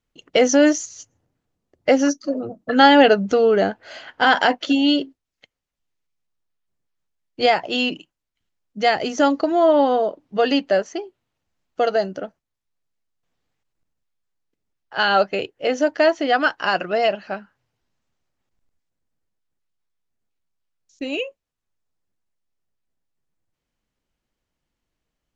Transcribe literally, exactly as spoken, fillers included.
Eso es, eso es como una de verdura. Ah, aquí, ya, y ya, y son como bolitas, ¿sí? Por dentro. Ah, ok. Eso acá se llama arberja. ¿Sí?